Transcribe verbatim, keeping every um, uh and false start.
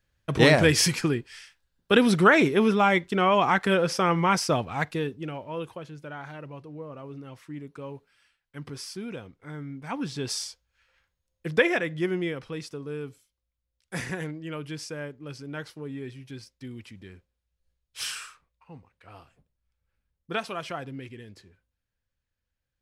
a point yeah. basically. But it was great. It was like, you know, I could assign myself. I could, you know, all the questions that I had about the world, I was now free to go and pursue them. And that was just, if they had given me a place to live and, you know, just said, listen, next four years, you just do what you do. Oh my God. But that's what I tried to make it into.